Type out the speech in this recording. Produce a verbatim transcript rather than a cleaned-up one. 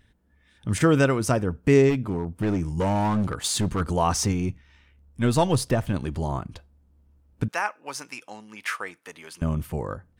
I'm sure that it was either big or really long or super glossy, and it was almost definitely blonde. But that wasn't the only trait that he was known for.